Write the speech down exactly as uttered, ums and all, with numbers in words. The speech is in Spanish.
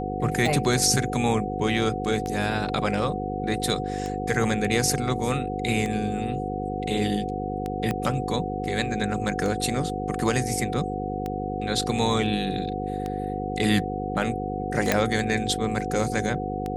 Porque de hecho puedes hacer como el pollo después ya apanado. De hecho, te recomendaría hacerlo con el, el, el panko que venden en los mercados chinos, porque igual es distinto. No es como el, el pan rallado que venden en supermercados de acá.